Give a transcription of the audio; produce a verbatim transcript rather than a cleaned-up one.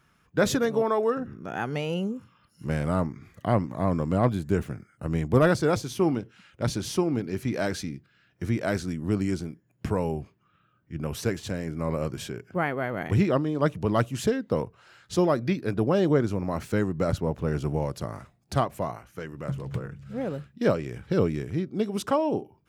That shit ain't going nowhere. I mean, man, I'm, I'm, I don't know, man. I'm just different. I mean, but like I said, that's assuming, that's assuming if he actually, if he actually really isn't pro, you know, sex change and all the other shit. Right, right, right. But he, I mean, like, but like you said though, so like, D, and Dwayne Wade is one of my favorite basketball players of all time. Top five favorite basketball players. Really? Yeah, yeah, hell yeah. He nigga was cold.